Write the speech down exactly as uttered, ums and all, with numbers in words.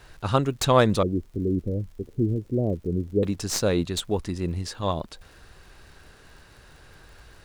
A hundred times I wish to leave her, but who has loved and is ready to say just what is in his heart?